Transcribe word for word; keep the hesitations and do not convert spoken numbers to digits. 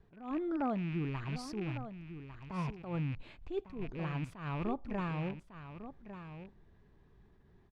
ร้อนรนอยู่หลายส่วนแต่ตนที่ถูกหลานสาวรบเร้า